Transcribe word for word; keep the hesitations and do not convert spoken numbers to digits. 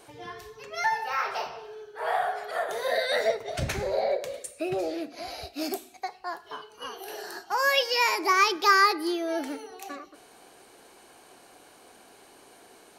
Oh yes, I got you.